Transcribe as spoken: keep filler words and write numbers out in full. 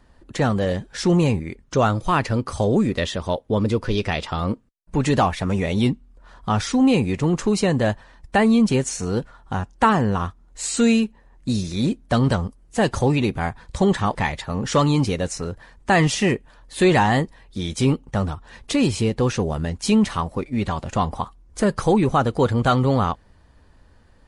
这样的书面语转化成口语的时候，我们就可以改成不知道什么原因啊。书面语中出现的单音节词啊，但啦、虽、已等等，在口语里边通常改成双音节的词，但是、虽然、已经等等，这些都是我们经常会遇到的状况。在口语化的过程当中啊，